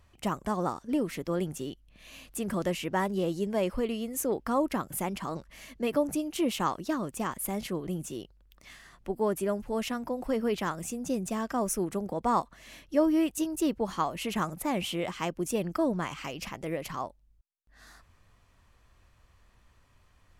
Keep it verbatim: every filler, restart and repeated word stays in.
涨到了六十多令吉。进口的石斑也因为汇率因素高涨三成，每公斤至少要价三十五令吉。不过，吉隆坡商工会会长辛建嘉告诉中国报，由于经济不好，市场暂时还不见购买海产的热潮。